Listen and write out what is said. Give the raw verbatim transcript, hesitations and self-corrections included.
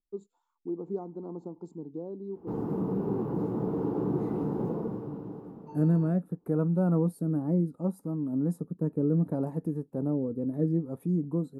ويبقى في عندنا مثلا قسم رجالي وقسم انا معاك في الكلام ده. انا بص، انا عايز اصلا، انا لسه كنت هكلمك على حتة التنوع دي. انا عايز يبقى فيه جزء